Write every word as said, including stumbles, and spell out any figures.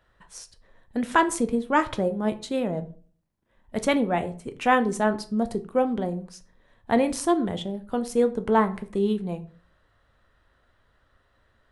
and fancied his rattling might cheer him. At any rate, it drowned his aunt's muttered grumblings, and in some measure concealed the blank of the evening.